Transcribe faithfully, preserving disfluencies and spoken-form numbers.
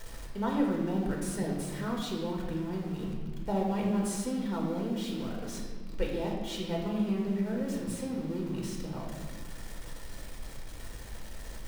And I have remembered since how she walked behind me, that I might not see how lame she was, but yet she had my hand in hers and seemed to lead me still.